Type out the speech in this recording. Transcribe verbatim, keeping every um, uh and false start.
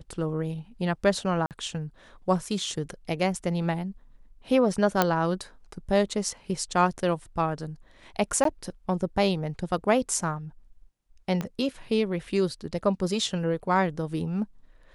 Lowry, in a personal action, was issued against any man, he was not allowed to purchase his charter of pardon, except on the payment of a great sum, and if he refused the composition required of him,